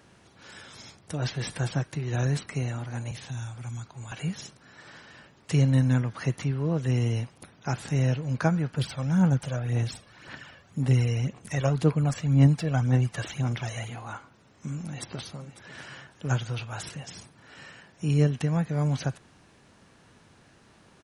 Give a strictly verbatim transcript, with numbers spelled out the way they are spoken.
Todas estas actividades que organiza Brahma Kumaris tienen el objetivo de hacer un cambio personal a través de el autoconocimiento y la meditación Raya Yoga. Estas son las dos bases. Y el tema que vamos a